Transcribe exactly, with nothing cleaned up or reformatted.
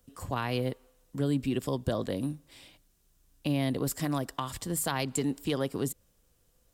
quiet, really beautiful building. And it was kind of like off to the side, didn't feel like it was